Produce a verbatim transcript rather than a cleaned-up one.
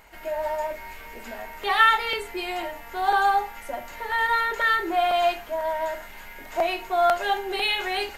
God, 'cause my God is beautiful. So I put on my makeup and pray for a miracle.